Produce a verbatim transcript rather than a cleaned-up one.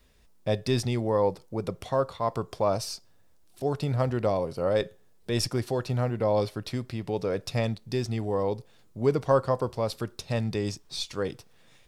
at Disney World with the Park Hopper Plus, fourteen hundred dollars, all right? Basically fourteen hundred dollars for two people to attend Disney World with a Park Hopper Plus for ten days straight.